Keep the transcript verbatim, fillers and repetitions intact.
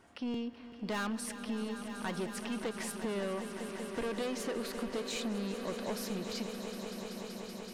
Dámský a dětský textil. Prodej se uskuteční od osmi třicet